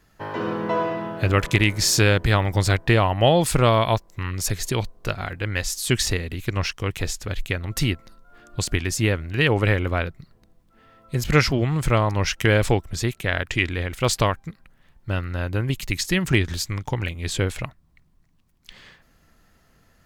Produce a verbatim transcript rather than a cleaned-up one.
Edvard Griegs pianokonsert i A-moll fra atten sekstiåtte er det mest suksessrike norske orkesterverket gjennom tiden, og spilles jevnlig over hele verden. Inspirasjonen fra norsk folkemusikk er tydelig helt fra starten, men den viktigste innflytelsen kom lenger sørfra.